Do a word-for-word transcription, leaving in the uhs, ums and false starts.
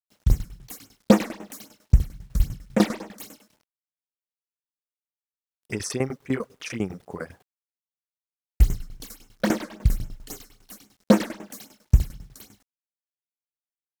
Esempio cinque.